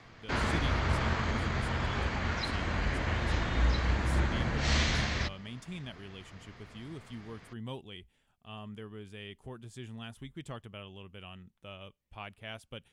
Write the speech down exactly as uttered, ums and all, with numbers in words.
The city uh, maintain that relationship with you if you worked remotely. Um, there was a court decision last week. We talked about it a little bit on the podcast, but